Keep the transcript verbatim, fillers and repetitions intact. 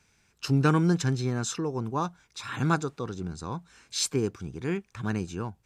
중단 없는 전진이라는 슬로건과 잘 맞아떨어지면서 시대의 분위기를 담아내지요.